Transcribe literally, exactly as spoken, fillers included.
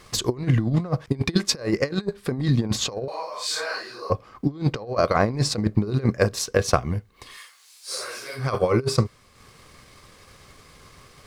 onde luner, en deltager i alle familiens sorger og sværigheder, uden dog at regnes som et medlem af, af samme. Så den her rolle som